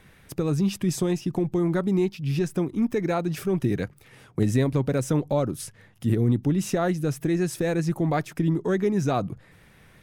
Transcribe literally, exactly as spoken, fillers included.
pelas instituições que compõem um gabinete de gestão integrada de fronteira. Um exemplo é a Operação Horus, que reúne policiais das três esferas e combate o crime organizado.